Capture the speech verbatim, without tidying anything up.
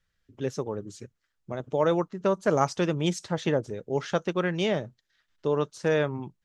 রিপ্লেসও করে দিছে। মানে পরবর্তীতে হচ্ছে লাস্টে ওই যে মিস্ট হাসির আছে ওর সাথে করে নিয়ে তোর হচ্ছে